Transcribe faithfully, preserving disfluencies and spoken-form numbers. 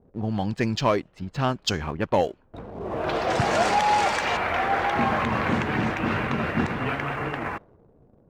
澳網正賽只差最後一步。